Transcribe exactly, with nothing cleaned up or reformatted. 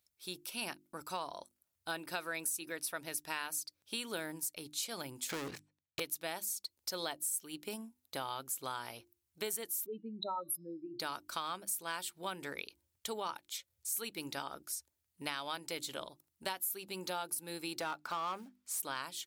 He can't recall. Uncovering secrets from his past, he learns a chilling truth. It's best to let sleeping dogs lie. Visit sleeping dogs movie dot com slash Wondery to watch Sleeping Dogs, now on digital. That's sleeping dogs movie dot com slash